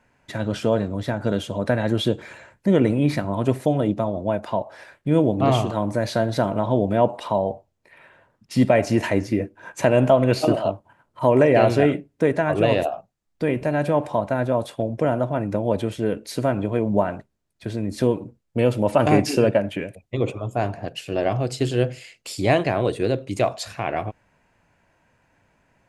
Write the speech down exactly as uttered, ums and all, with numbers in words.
下课十二点钟下课的时候，大家就是那个铃一响，然后就疯了一般往外跑，因为我们的食啊堂在山上，然后我们要跑几百级台阶才能到那个食堂，好累啊！天哪，所以对大家好就要累啊！对大家就要跑，大家就要冲，不然的话，你等会就是吃饭你就会晚，就是你就没有什么饭可以啊，对对，吃的感觉。没有什么饭可吃了，然后其实体验感我觉得比较差，然后